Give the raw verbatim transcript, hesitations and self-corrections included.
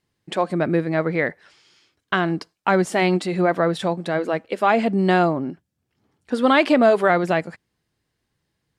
talking about moving over here. And I was saying to whoever I was talking to, I was like, if I had known, because when I came over, I was like, okay,